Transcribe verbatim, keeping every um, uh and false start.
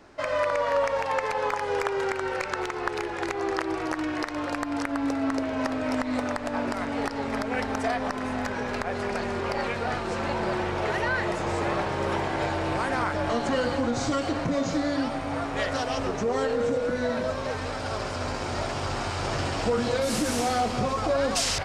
Okay, for the second push-in, the drivers will be for the engine lab couple.